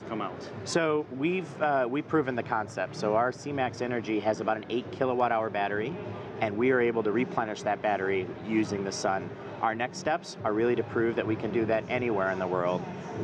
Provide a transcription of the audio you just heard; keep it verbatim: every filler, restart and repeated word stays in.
come out? So we've uh, we've proven the concept. So our C-Max Energy has about an eight kilowatt hour battery, and we are able to replenish that battery using the sun. Our next steps are really to prove that we can do that anywhere in the world.